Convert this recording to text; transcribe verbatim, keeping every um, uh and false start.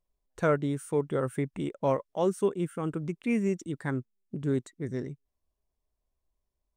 thirty, forty or fifty, or also if you want to decrease it, you can do it easily.